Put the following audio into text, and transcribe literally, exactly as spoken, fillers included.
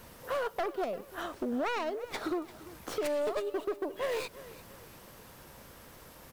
Okay, one, two,